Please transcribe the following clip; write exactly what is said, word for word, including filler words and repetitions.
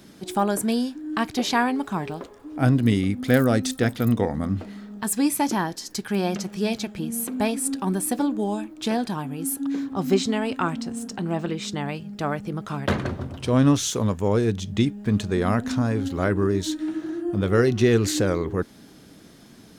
which follows me, actor Sharon McCardle, and me, playwright Declan Gorman, as we set out to create a theatre piece based on the Civil War jail diaries of visionary artist and revolutionary Dorothy McCardle. Join us on a voyage deep into the archives, libraries, and the very jail cell where